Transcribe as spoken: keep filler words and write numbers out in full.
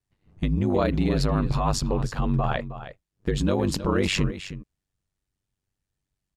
And new ideas are impossible to come by. There's no inspiration.